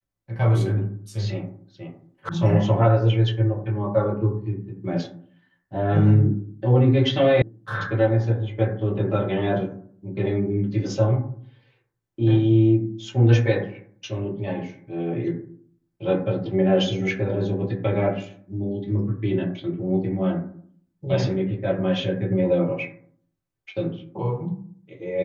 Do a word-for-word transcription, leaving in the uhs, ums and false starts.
Acaba sempre, Eh, sim. sim, sim. São, são raras as vezes que eu não, que eu não acabo aquilo que, que começo. Ahm, Uhum. a única questão é, se calhar, nesse aspecto, estou a tentar ganhar um bocadinho de motivação. Sim. E segundo aspecto, questão do dinheiro. Eh, eu, para, para terminar estas duas cadeiras, eu vou ter que pagar uma última propina, portanto, um último ano. Vai Yeah. significar mais cerca de mil euros. Portanto, Fogo.